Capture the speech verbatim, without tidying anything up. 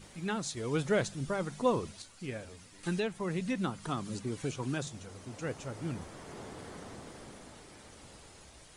Ignacio was dressed in private clothes, he added, and therefore he did not come as the official messenger of the Utrecht Tribunal.